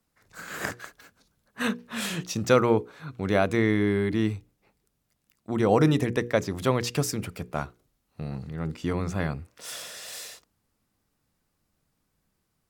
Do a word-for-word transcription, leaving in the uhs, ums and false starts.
진짜로 우리 아들이 우리 어른이 될 때까지 우정을 지켰으면 좋겠다. 음, 이런 귀여운 사연.